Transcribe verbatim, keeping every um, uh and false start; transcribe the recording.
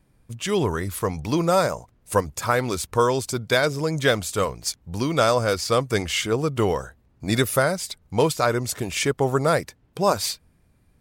Jewelry from Blue Nile. From timeless pearls to dazzling gemstones, Blue Nile has something she'll adore. Need it fast? Most items can ship overnight. Plus,